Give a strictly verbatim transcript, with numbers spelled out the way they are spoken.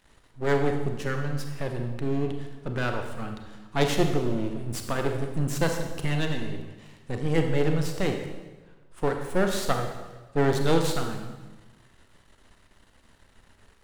wherewith the Germans have endued a battlefront, I should believe, in spite of the incessant cannonade, that he had made a mistake, for at first sight there is no sign